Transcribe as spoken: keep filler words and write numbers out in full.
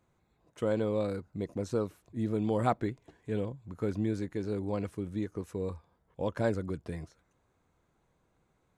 trying to uh, make myself even more happy, you know, because music is a wonderful vehicle for all kinds of good things.